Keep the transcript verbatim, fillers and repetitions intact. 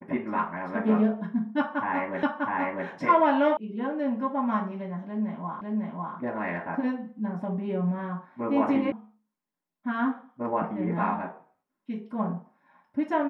ผิดหวังนะครับแล้วก็เยอะหายเหมือนหายเหมือนชาววันโลกอีกเรื่องนึงก็ประมาณนี้เลยนะเรื่องไหนวะเรื่องไหนวะเรื่องอะไรนะครับคือหนังซอมบี้เยอะมากจริงๆฮะเบอร์วอร์ทีหรือเปล่าครับผิดก่อนพี่จ